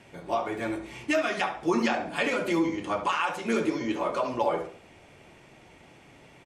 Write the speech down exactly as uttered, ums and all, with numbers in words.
話俾你聽，因為日本人喺呢個釣魚台霸佔呢個釣魚台咁耐。